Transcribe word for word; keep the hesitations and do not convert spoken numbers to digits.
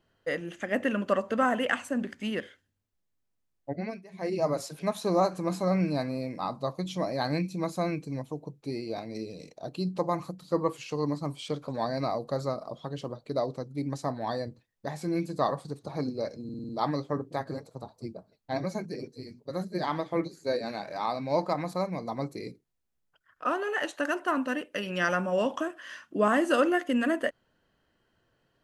الحاجات اللي مترتبة عليه احسن بكتير. عموما دي حقيقة، بس في نفس الوقت مثلا يعني ما اعتقدش يعني انت مثلا انت المفروض كنت يعني اكيد طبعا خدت خبرة في الشغل مثلا في شركة معينة او كذا او حاجة شبه كده او تدريب مثلا معين، بحيث ان انت تعرفي تفتحي ال- العمل الحر بتاعك اللي انت فتحتيه ده. يعني مثلا انت انت بدأت عمل حر ازاي؟ يعني على مواقع مثلا ولا عملت ايه؟ اه لا لا، اشتغلت عن طريق يعني على مواقع. وعايزة اقول لك ان انا